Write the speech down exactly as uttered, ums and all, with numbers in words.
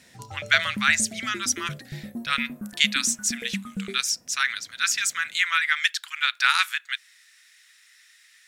Und wenn man weiß, wie man das macht, dann geht das ziemlich gut. Und das zeigen wir jetzt mal. Das hier ist mein ehemaliger Mitgründer David mit